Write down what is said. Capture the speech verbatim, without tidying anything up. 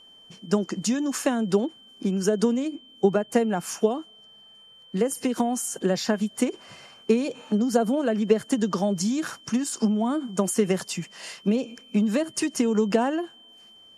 Donc Dieu nous fait un don, il nous a donné au baptême la foi, l'espérance, la charité, et nous avons la liberté de grandir plus ou moins dans ces vertus. Mais une vertu théologale